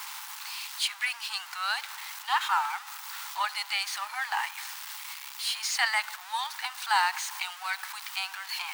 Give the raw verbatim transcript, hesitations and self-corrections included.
She brings him good, not harm, all the days of her life. She selects wool and flax and works with angled hands.